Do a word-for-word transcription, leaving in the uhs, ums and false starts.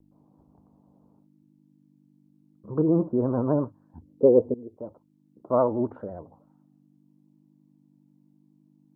Блинки эн эн эн сто восемьдесят два лучшие.